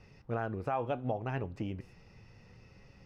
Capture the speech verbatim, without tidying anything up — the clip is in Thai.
เวลาหนูเศร้าก็มองหน้าขนมจีน